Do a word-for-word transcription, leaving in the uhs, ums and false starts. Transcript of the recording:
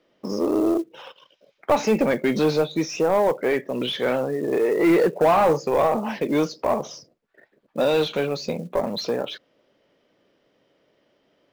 Pá, sim, também com a inteligência artificial, ok, estamos a chegar é, é, quase lá, esse passo. Mas mesmo assim, pá, não sei, acho que